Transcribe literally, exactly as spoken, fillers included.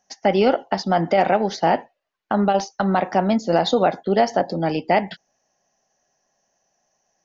L'exterior es manté arrebossat amb els emmarcaments de les obertures de tonalitat rosa.